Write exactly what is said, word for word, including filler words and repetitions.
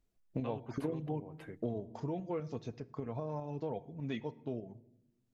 뭔가 나도 그 그런 들었던 걸, 것 같아. 어, 그런 걸 해서 재테크를 하더라고. 근데 이것도